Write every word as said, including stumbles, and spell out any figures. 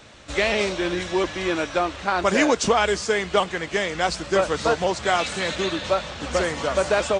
game than he would be in a dunk contest. But he would try this same dunk in a game. That's the difference. But, but, so most guys can't do the, but, the but, same dunk. But that's okay.